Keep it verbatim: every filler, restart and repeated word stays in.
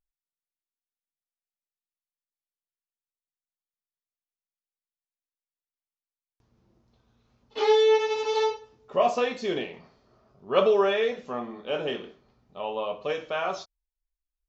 Cross-eye tuning, Rebel Raid from Ed Haley. I'll uh, play it fast.